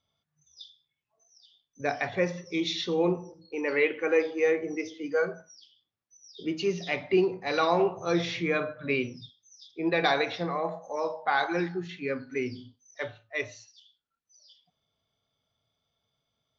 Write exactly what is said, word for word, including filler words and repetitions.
The F S is shown in a red color here in this figure, which is acting along a shear plane in the direction of or parallel to shear plane F S.